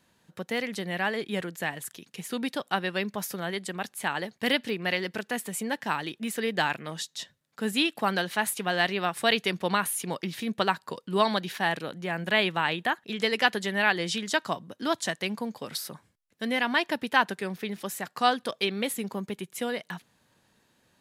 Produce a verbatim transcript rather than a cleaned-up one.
potere il generale Jaruzelski, che subito aveva imposto una legge marziale per reprimere le proteste sindacali di Solidarność. Così, quando al festival arriva fuori tempo massimo il film polacco L'uomo di ferro di Andrzej Wajda, il delegato generale Gilles Jacob lo accetta in concorso. Non era mai capitato che un film fosse accolto e messo in competizione a